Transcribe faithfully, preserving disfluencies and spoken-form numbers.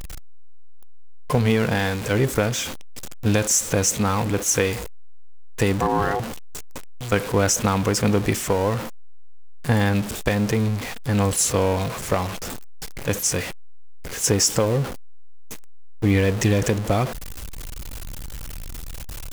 come here and refresh. Let's test now. Let's say table request number is going to be four and pending and also front. Let's say let's say store. We redirected back